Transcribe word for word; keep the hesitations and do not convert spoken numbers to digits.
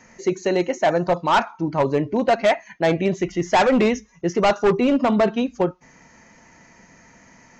Six से लेके seventh of March two thousand to तक है, नाइनटीन सिक्सटी सेवन डेज। इसके बाद फोर्टीन्थ नंबर की